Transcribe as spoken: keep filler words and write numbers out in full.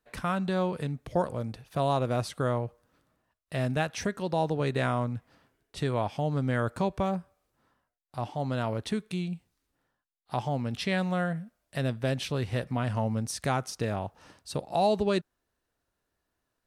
condo in Portland fell out of escrow, and that trickled all the way down to a home in Maricopa, a home in Ahwatukee, a home in Chandler, and eventually hit my home in Scottsdale. So all the way